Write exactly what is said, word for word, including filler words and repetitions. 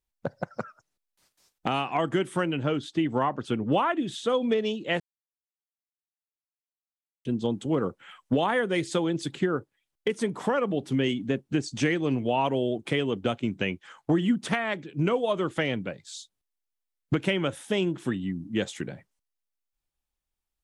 uh, our good friend and host, Steve Robertson. Why do so many S on Twitter? Why are they so insecure? It's incredible to me that this Jalen Waddle, Caleb Ducking thing, where you tagged no other fan base, became a thing for you yesterday.